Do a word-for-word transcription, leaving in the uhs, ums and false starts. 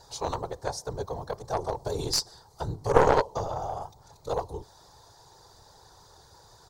són en aquest cas també com a capital del país en pro de la cultura.